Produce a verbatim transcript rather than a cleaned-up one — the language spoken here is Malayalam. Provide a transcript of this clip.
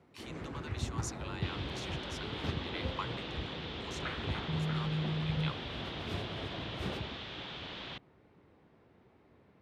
ഹിന്ദുമത വിശ്വാസികളായ വിശിഷ്ട സംഗീതജ്ഞരെ പണ്ഡിതരെയും മുസ്ലിങ്ങളെ ഉസ്താദ് എന്നും വിളിക്കാം.